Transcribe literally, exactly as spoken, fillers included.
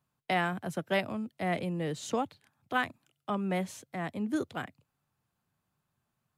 er, altså ræven, er en øh, sort dreng, og Mads er en hvid dreng.